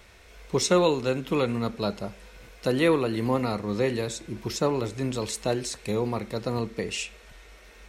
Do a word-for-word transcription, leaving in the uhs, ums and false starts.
Poseu el dèntol en una plata, talleu la llimona a rodelles i poseu-les dins els talls que heu marcat en el peix.